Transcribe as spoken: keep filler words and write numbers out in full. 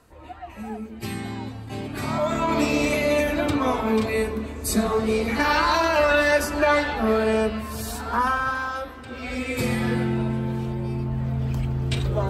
Call me in the morning, tell me how last night went. I'm here.